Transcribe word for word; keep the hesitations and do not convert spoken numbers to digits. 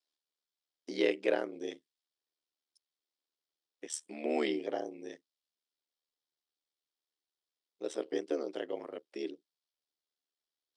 Y es grande. Es muy grande. La serpiente no entra como reptil.